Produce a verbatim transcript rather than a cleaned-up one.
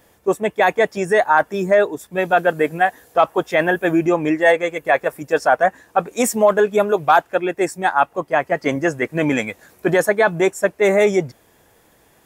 तो उसमें क्या क्या चीज़ें आती है उसमें अगर देखना है तो आपको चैनल पे वीडियो मिल जाएगा कि क्या क्या फीचर्स आता है। अब इस मॉडल की हम लोग बात कर लेते हैं, इसमें आपको क्या क्या चेंजेस देखने मिलेंगे। तो जैसा कि आप देख सकते हैं ये